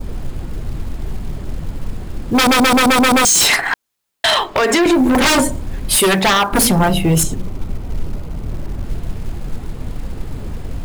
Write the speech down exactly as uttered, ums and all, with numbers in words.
没没没没没没没，我就是不太学渣，不喜欢学习。